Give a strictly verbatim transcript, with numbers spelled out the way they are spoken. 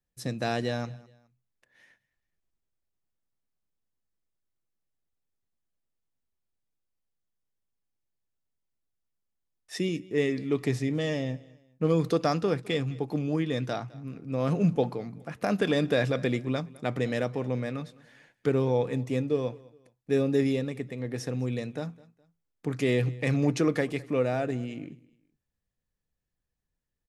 Zendaya. Sí, eh, lo que sí me, no me gustó tanto es que es un poco muy lenta. No es un poco, bastante lenta es la película, la primera por lo menos, pero entiendo de dónde viene que tenga que ser muy lenta, porque es, es mucho lo que hay que explorar y